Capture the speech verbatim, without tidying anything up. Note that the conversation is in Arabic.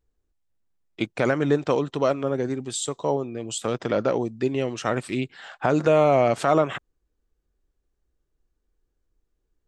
الكلام اللي انت قلته بقى ان انا جدير بالثقة وان مستويات الاداء والدنيا ومش عارف ايه، هل ده فعلا